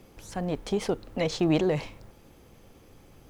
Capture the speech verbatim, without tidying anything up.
สนิทที่สุดในชีวิตเลย